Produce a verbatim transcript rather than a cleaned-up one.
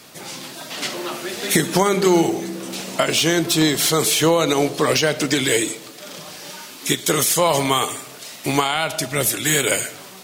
que quando a gente sanciona um projeto de lei que transforma uma arte brasileira